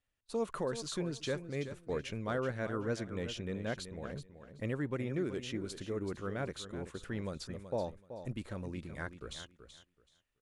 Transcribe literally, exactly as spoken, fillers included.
So of course, as soon as Jeff made the fortune, Myra had her resignation in next morning, and everybody knew that she was to go to a dramatic school for three months in the fall and become a leading actress.